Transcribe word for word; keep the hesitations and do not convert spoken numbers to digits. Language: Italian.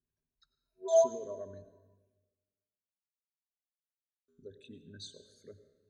Solo raramente da chi ne soffre.